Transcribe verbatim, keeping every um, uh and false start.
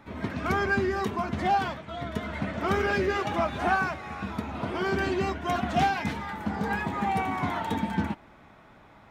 Who do you protect? Who do you protect? Who do you protect?